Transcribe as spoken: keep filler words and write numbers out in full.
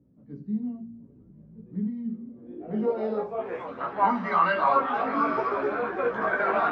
Christina, Willi, Michael.